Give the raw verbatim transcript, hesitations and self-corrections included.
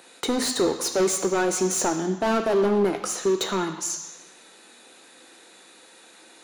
Two storks face the rising sun and bow their long necks three times.